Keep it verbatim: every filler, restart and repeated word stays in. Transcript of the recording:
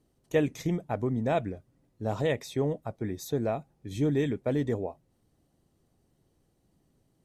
Quel crime abominable! La réaction appelait cela violer le palais des rois.